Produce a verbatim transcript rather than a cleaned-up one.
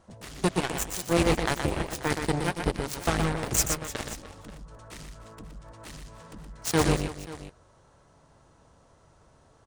The guests waited at the expert connected his final expenses. So we